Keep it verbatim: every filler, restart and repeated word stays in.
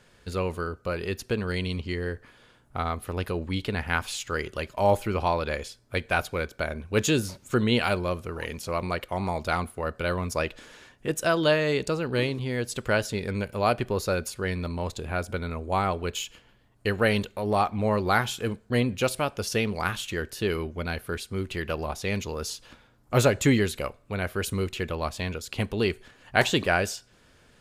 is over, but it's been raining here um, for like a week and a half straight, like all through the holidays. Like that's what it's been, which is, for me, I love the rain. So I'm like, I'm all down for it. But everyone's like, it's L A, it doesn't rain here, it's depressing. And a lot of people said it's rained the most it has been in a while, which it rained a lot more last, it rained just about the same last year too, when I first moved here to Los Angeles. Oh, sorry, two years ago when I first moved here to Los Angeles. Can't believe. Actually, guys,